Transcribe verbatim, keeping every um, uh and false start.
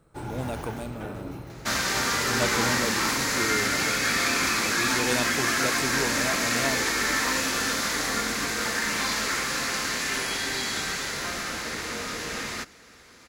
Bon, on a quand même, euh, on a quand même l'habitude de, de gérer l'imprévu en mer.